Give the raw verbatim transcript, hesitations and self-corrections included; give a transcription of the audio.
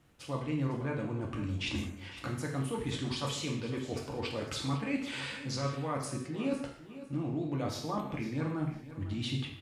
Ослабление рубля довольно приличное. В конце концов, если уж совсем далеко в прошлое посмотреть, за двадцать лет ну, рубль ослаб примерно в десять